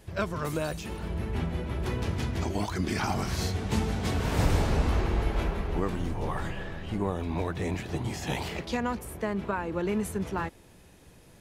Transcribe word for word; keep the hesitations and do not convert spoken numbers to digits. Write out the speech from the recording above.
ever imagine. The wall can be ours. Whoever you are, you are in more danger than you think. I cannot stand by while innocent lives